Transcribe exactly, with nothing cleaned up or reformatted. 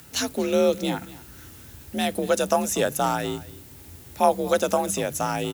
ถ้ากูเลิกเนี่ยแม่กูก็จะต้องเสียใจพ่อกูก็จะต้องเสียใจ